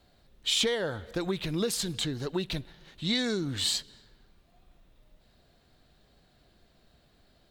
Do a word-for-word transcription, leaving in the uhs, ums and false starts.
share, that we can listen to, that we can use.